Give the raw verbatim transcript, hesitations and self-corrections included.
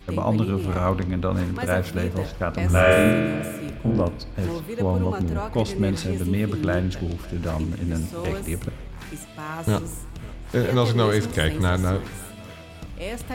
We hebben andere verhoudingen dan in het bedrijfsleven als het gaat om leiding. Omdat het gewoon wat meer kost. Mensen hebben meer begeleidingsbehoeften dan in een regulier bedrijf. Ja. En als ik nou even kijk naar... naar